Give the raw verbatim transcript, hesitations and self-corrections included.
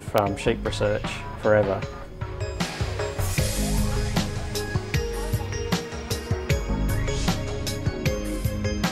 from sheep research forever.